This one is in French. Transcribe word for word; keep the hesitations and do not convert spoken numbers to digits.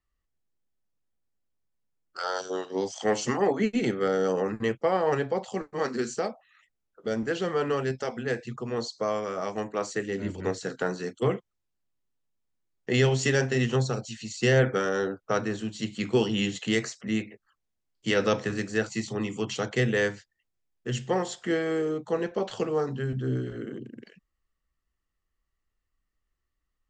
Euh, franchement, oui, ben, on n'est pas, on n'est pas trop loin de ça. Ben, déjà maintenant, les tablettes, ils commencent par, à remplacer les livres dans Mhm. certaines écoles. Et il y a aussi l'intelligence artificielle, ben, tu as des outils qui corrigent, qui expliquent, qui adaptent les exercices au niveau de chaque élève. Et je pense que qu'on n'est pas trop loin de, de,